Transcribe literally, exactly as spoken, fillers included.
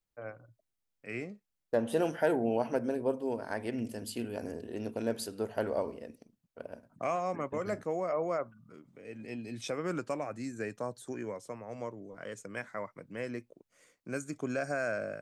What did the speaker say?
آه. ايه. تمثيلهم حلو، واحمد مالك برضو عاجبني تمثيله يعني، لانه كان لابس الدور حلو قوي يعني. ف... اه اه ما بقول لك، هو هو ب- ب- ال ال الشباب اللي طالعه دي زي طه دسوقي وعصام عمر وآية سماحه واحمد مالك، الناس دي كلها